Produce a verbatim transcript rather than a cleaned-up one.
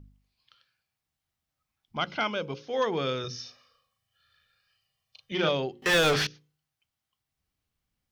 My comment before was, you know, if